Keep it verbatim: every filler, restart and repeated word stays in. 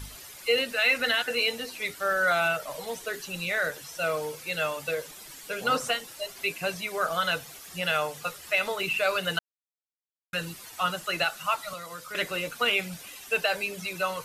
It is, I have been out of the industry for uh, almost thirteen years. So, you know, there, there's no sense that because you were on a, you know, a family show in the nineties and honestly that popular or critically acclaimed, that that means you don't